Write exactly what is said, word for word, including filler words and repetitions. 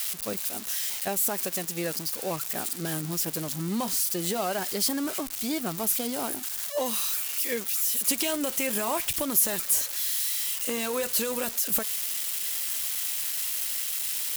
pojkvän. Jag har sagt att jag inte vill att hon ska åka, men hon säger att det är något hon måste göra. Jag känner mig uppgiven. Vad ska jag göra? Åh, oh, gud. Jag tycker ändå att det är rart på något sätt. Eh, och jag tror att...